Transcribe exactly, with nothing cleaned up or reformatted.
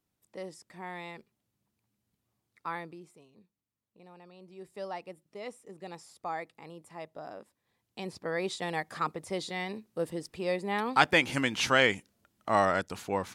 this current R and B scene? You know what I mean? Do you feel like it's this is going to spark any type of inspiration or competition with his peers now? I think him and Trey are at the forefront.